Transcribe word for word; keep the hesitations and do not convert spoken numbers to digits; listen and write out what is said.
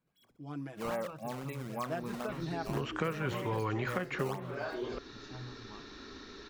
Ну скажи слово «не хочу».